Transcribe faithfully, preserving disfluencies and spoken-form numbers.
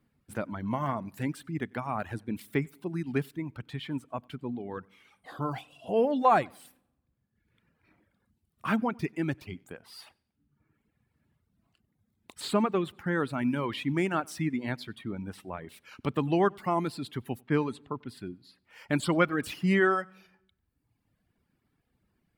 is that my mom, thanks be to God, has been faithfully lifting petitions up to the Lord her whole life. I want to imitate this. Some of those prayers I know she may not see the answer to in this life, but the Lord promises to fulfill His purposes. And so whether it's here